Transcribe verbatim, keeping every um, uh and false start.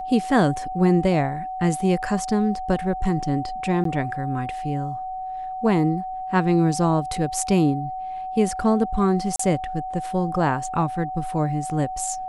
He felt, when there, as the accustomed but repentant dram-drinker might feel, when, having resolved to abstain, he is called upon to sit with the full glass offered before his lips,